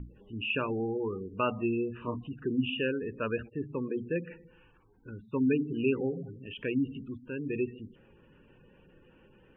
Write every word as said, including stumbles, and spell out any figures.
Tixao, Bade, Francisco Michel eta beste zonbeitek, zonbeit lero eskaini zituzten berezi.